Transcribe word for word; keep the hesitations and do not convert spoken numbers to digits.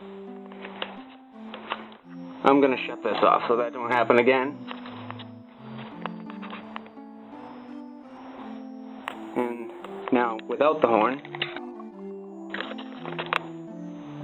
I'm going to shut this off so that don't happen again. And now, without the horn,